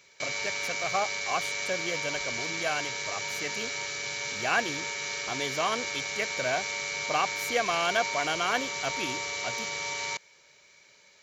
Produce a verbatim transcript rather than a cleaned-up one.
प्रत्यक्षतः आश्चर्यजनकमूल्यानि प्राप्स्यति, यानि अमेज़ान् इत्यत्र प्राप्स्यमानपणनानि अपि अति